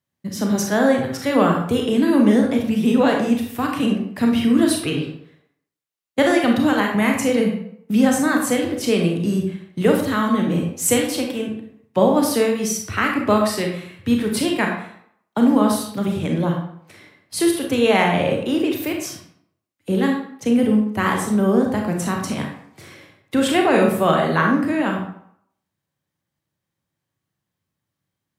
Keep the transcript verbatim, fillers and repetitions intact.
som har skrevet ind, skriver, det ender jo med, at vi lever i et fucking computerspil. Jeg ved ikke, om du har lagt mærke til det. Vi har snart selvbetjening i lufthavne med selvcheck-in, borgerservice, pakkebokse, biblioteker, og nu også, når vi handler. Synes du, det er evigt fedt? Eller tænker du, der er altså noget, der går tabt her? Du slipper jo for lange køer,